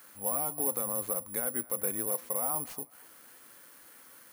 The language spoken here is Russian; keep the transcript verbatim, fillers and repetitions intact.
Два года назад Габи подарила Францу